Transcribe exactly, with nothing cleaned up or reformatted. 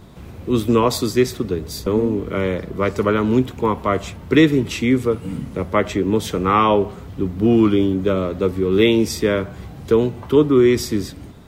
os nossos estudantes. Então, é, vai trabalhar muito com a parte preventiva, da parte emocional, do bullying, da, da violência. Então, todos esses